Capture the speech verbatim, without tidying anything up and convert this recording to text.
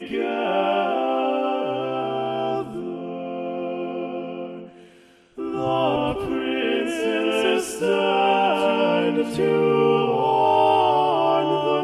The princes stand to